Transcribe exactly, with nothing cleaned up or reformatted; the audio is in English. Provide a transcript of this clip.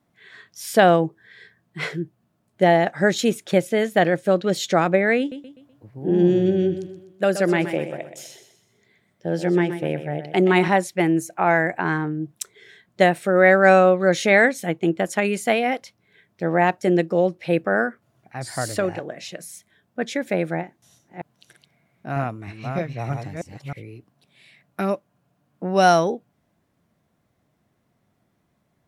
So the Hershey's Kisses that are filled with strawberry, mm, those, those are my, my favorite. favorite. Those, those are my, my favorite. favorite. And my husband's are um, the Ferrero Rochers. I think that's how you say it. They're wrapped in the gold paper. I've heard so of that. So delicious. What's your favorite? Oh, my favorite Valentine's Day treat. Oh, well,